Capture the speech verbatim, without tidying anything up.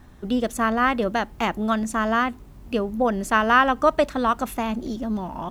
ดีกับซาร่าเดี๋ยวแบบแอบงอนซาร่าเดี๋ยวบ่นซาร่าแล้วก็ไปทะเลาะกับแฟนอีกอะหมอ